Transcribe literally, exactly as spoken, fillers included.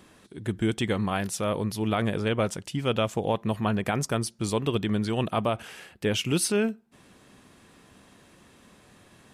gebürtiger Mainzer und so lange selber als Aktiver da vor Ort nochmal eine ganz, ganz besondere Dimension. Aber der Schlüssel